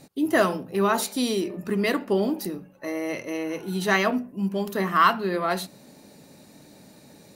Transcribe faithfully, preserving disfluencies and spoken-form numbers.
Então, eu acho que o primeiro ponto, eh eh, e já é um um ponto errado, eu acho